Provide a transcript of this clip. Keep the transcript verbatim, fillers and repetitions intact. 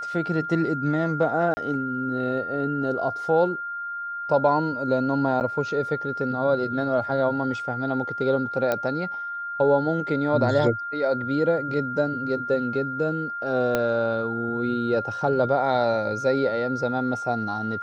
فكرة الإدمان بقى إن إن الأطفال طبعا لأنهم ما يعرفوش إيه فكرة إن هو الإدمان ولا حاجة، هم مش فاهمينها، ممكن تجي لهم بطريقة تانية. هو ممكن يقعد عليها بالظبط. بطريقة كبيرة جدا جدا جدا، آه ويتخلى بقى زي أيام زمان مثلا عن